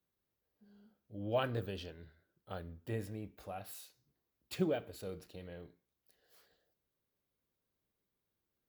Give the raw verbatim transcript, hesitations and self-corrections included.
WandaVision on Disney Plus. Two episodes came out.